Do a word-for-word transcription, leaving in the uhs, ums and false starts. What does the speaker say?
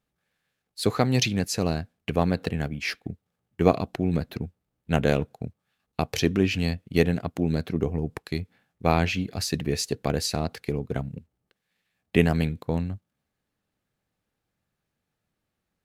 Socha měří necelé dva metry na výšku, dva a půl metru na délku a přibližně jeden a půl metru do hloubky, váží asi dvě stě padesát kilogramů. Dynaminkon